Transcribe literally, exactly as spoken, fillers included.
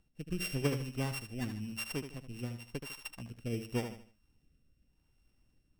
He pushed away his glass of wine and straight at the young fix on the clay door.